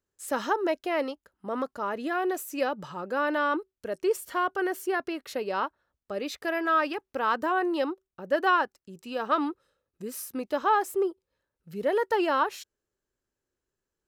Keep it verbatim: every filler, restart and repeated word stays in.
सः मेक्यानिक् मम कार्यानस्य भागानां प्रतिस्थापनस्य अपेक्षया परिष्करणाय प्राधान्यम् अददात् इति अहं विस्मितः अस्मि। विरलतया